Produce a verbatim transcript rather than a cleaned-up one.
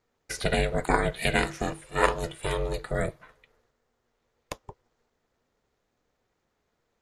today regard it as a valid family group.